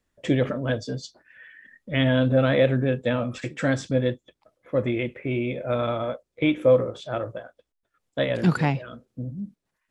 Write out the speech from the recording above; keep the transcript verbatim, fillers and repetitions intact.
two different lenses. And then I edited it down to transmit it for the A P, uh, eight photos out of that. I edited okay. it down. Mm-hmm.